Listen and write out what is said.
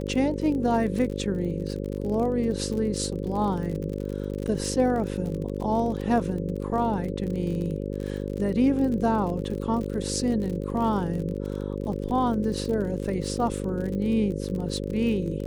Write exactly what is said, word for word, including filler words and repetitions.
Chanting thy victories, gloriously sublime, the seraphim, all heaven, cry to me, that even thou, to conquer sin and crime, upon this earth a sufferer needs must be.